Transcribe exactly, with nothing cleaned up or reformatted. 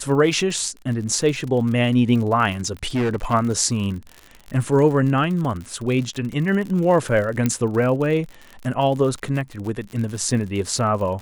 voracious and insatiable man-eating lions appeared upon the scene, and for over nine months waged an intermittent warfare against the railway and all those connected with it in the vicinity of Tsavo.